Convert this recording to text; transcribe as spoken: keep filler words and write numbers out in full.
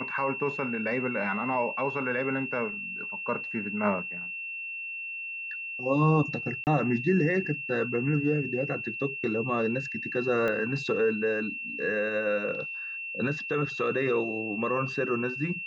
تحاول توصل للعيب اللي يعني انا اوصل للعيب اللي انت فكرت فيه في دماغك يعني. اه افتكرتها، مش دي اللي هي كانت بيعملوا فيها فيديوهات على التيك توك، اللي هما ناس كتير كذا، ناس ال- ال- آه، الناس بتعمل في السعودية ومروان سر والناس دي.